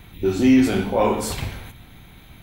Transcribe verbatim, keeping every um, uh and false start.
disease in quotes,